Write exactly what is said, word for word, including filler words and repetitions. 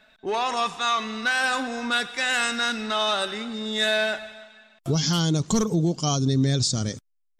ورفعناه مكانا عليا waxaana kor ugu qaadnay meel sare